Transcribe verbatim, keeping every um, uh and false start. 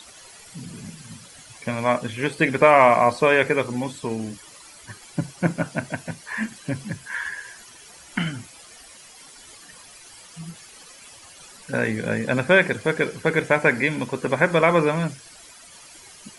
كان الع- الجويستيك بتاع عصاية كده في النص و... ايوه ايوه، انا فاكر فاكر فاكر ساعتها الجيم كنت بحب العبها زمان.